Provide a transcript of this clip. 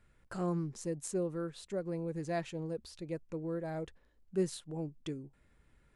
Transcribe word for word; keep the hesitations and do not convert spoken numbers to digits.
"Come," said Silver, struggling with his ashen lips to get the word out. "This won't do."